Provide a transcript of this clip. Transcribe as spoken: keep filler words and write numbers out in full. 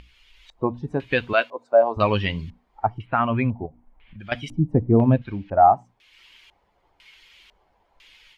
sto třicet pět let od svého založení a chystá novinku. dva tisíce kilometrů tras,